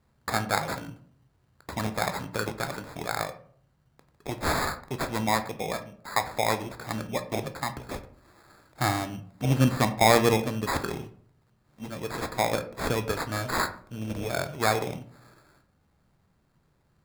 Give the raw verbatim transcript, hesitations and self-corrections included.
ten thousand, twenty thousand, thirty thousand feet out. It's, it's remarkable at how far we've come and what we've accomplished. Um, even from our little industry, you know, let's just call it show business, media, writing,